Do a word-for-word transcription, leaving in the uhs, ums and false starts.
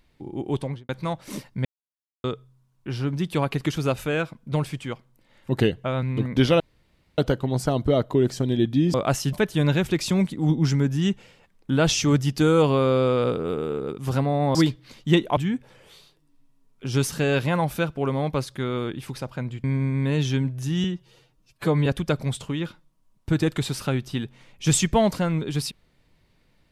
autant que j'ai maintenant, mais euh, je me dis qu'il y aura quelque chose à faire dans le futur. Ok. Euh, Donc déjà, là, tu as commencé un peu à collectionner les disques. Euh, ah si, en fait, il y a une réflexion qui, où, où je me dis, là, je suis auditeur euh, vraiment... Oui, il y a du... Je ne saurais rien en faire pour le moment parce qu'il faut que ça prenne du temps. Mais je me dis, comme il y a tout à construire, peut-être que ce sera utile. Je ne suis pas en train de... Je suis...